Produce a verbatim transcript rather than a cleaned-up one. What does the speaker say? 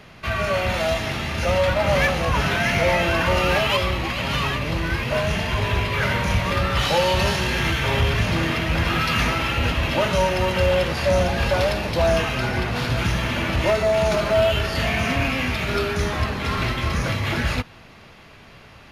We're going